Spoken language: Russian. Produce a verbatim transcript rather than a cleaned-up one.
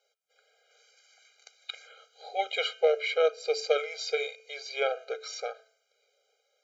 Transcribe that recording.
Хочешь пообщаться с Алисой из Яндекса?